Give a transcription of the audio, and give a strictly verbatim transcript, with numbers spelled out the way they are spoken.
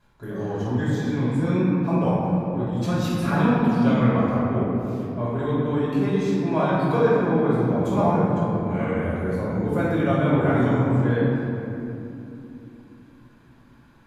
그리고 정규 시즌 우승 한 번, 그리고 이천십사 년부터 주장을 맡았고, 어, 그리고 또 이 케이지씨뿐만 아니라 국가대표에서도 엄청난 활약을 펼쳤거든요. 네. 네, 그래서 농구 팬들이라면 뭐 양희종 선수의